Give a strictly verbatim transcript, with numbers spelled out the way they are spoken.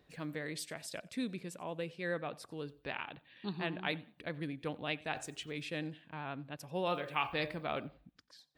become very stressed out too, because all they hear about school is bad. Mm-hmm. And I, I really don't like that situation. Um, that's a whole other topic about